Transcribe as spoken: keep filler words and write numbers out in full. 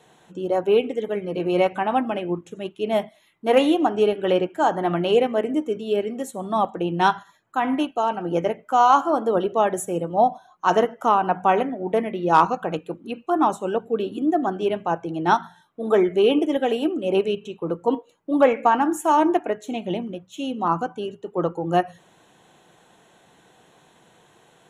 தீர, வேண்டுதல்கள் நிறைவேற, கணவன் மனை ஒற்றுமைக்குன்னு நிறைய மந்திரங்கள் இருக்குது. அதை நம்ம நேரம் அறிந்து திதி அறிந்து சொன்னோம் அப்படின்னா கண்டிப்பாக நம்ம எதற்காக வந்து வழிபாடு செய்கிறோமோ அதற்கான பலன் உடனடியாக கிடைக்கும். இப்போ நான் சொல்லக்கூடிய இந்த மந்திரம் பார்த்தீங்கன்னா உங்கள் வேண்டுதல்களையும் நிறைவேற்றி கொடுக்கும், உங்கள் பணம் சார்ந்த பிரச்சனைகளையும் நிச்சயமாக தீர்த்து கொடுக்குங்க.